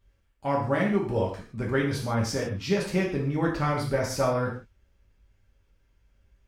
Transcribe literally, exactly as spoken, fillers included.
Our brand new book, The Greatness Mindset, just hit the New York Times bestseller.